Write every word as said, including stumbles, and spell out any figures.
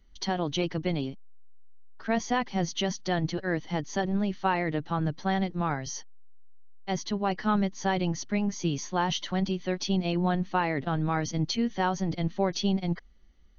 Tuttle Jacobini. Kresak has just done to Earth had suddenly fired upon the planet Mars. As to why comet sighting Spring C twenty thirteen A one fired on Mars in two thousand fourteen and